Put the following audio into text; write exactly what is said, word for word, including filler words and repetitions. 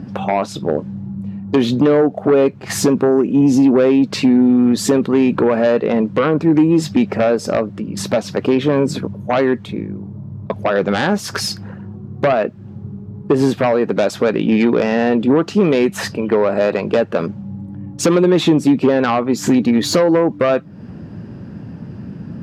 possible. There's no quick, simple, easy way to simply go ahead and burn through these because of the specifications required to acquire the masks, but this is probably the best way that you and your teammates can go ahead and get them. Some of the missions you can obviously do solo, but